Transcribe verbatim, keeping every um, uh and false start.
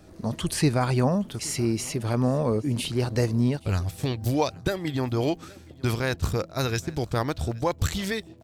dans toutes ses variantes. C'est, c'est vraiment une filière d'avenir. Voilà, un fonds bois d'un million d'euros devrait être adressé pour permettre au bois privé